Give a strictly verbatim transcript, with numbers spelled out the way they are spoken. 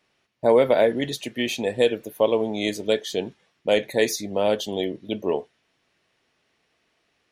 However, a redistribution ahead of the following year's election made Casey marginally Liberal.